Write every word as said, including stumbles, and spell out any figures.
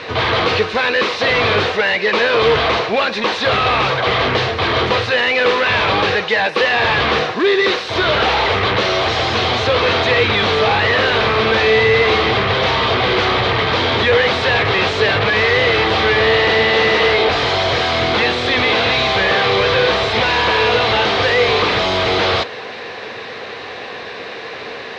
Can find a single Frank and who want to talk, wants to hang around with the guys that really suck. So the day you fire me, you're exactly set me free. You see me leaving with a smile on my face.